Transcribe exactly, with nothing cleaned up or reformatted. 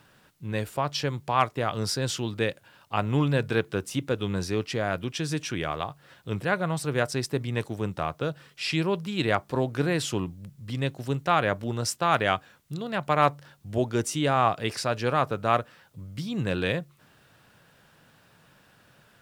ne facem partea în sensul de a nu-L nedreptăți pe Dumnezeu, ce aia aduce zeciuiala, întreaga noastră viață este binecuvântată și rodirea, progresul, binecuvântarea, bunăstarea, nu neapărat bogăția exagerată, dar binele